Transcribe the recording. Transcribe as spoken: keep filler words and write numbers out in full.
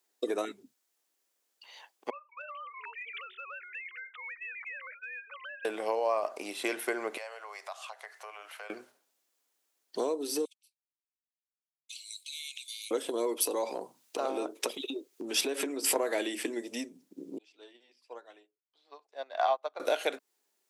يا جدعان اللي هو يشيل فيلم كامل ويضحكك طول الفيلم. اه بالظبط. رخم قوي بصراحة. آه. تخيل مش لاقي فيلم تتفرج عليه، فيلم جديد مش لاقي تتفرج عليه. بالظبط، يعني اعتقد اخر